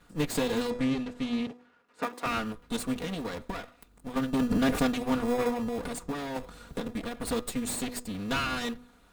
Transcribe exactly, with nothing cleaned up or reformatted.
Nick said it'll be in the feed sometime this week anyway, but we're going to do the nineteen ninety-one Royal Rumble as well. That'll be episode two sixty-nine.